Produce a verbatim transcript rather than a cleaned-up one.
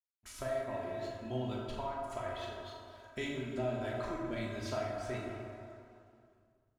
families more than typefaces, even though they could mean the same thing.